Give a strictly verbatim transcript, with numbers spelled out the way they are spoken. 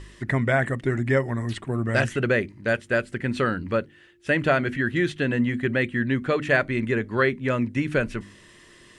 to come back up there to get one of those quarterbacks. That's the debate. That's that's the concern. But same time, if you're Houston and you could make your new coach happy and get a great young defensive